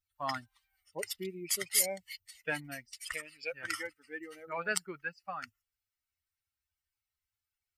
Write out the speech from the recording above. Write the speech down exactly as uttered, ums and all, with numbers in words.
Fine. What speed are you supposed to have? ten megs. ten, is that yeah. pretty good for video and everything? No, that's good, that's fine.